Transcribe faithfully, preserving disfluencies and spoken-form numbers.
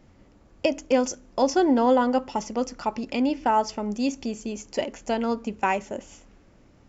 It is also no longer possible to copy any files from these P Cs to external devices.